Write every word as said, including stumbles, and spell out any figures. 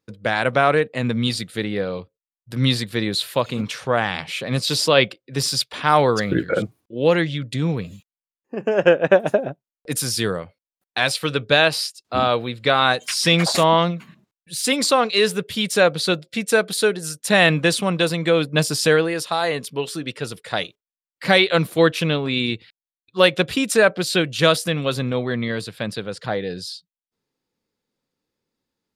What's bad about it and the music video the music video is fucking trash, and it's just like, "This is Power It's pretty Rangers. bad. What are you doing?" It's a zero. As for the best, uh, we've got Sing Song. Sing Song is the pizza episode. The pizza episode is a ten. This one doesn't go necessarily as high, and it's mostly because of Kite. Kite, unfortunately, like the pizza episode, Justin wasn't nowhere near as offensive as Kite is.